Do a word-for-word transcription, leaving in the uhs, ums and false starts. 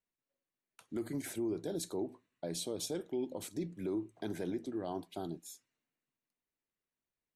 Looking through the telescope, I saw a circle of deep blue and the little round planets.